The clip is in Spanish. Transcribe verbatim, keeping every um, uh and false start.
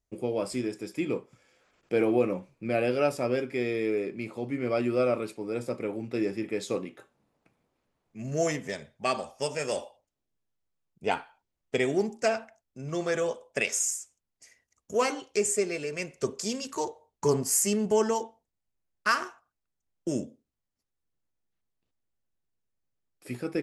un juego así, de este estilo. Pero bueno, me alegra saber que mi hobby me va a ayudar a responder a esta pregunta y decir que es Sonic. Muy bien, vamos, dos de dos. Ya. Pregunta número tres. ¿Cuál es el elemento químico con símbolo A U? Fíjate